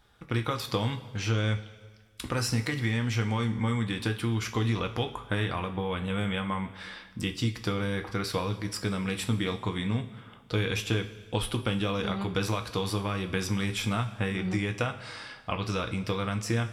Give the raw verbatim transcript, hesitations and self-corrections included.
Príklad v tom, že presne keď viem, že môj, môjmu dieťaťu škodí lepok, hej, alebo neviem, ja mám deti, ktoré, ktoré sú alergické na mliečnú bielkovinu, to je ešte o stupeň ďalej mm. ako bezlaktózová je bezmliečna, hej, mm. dieta, alebo teda intolerancia.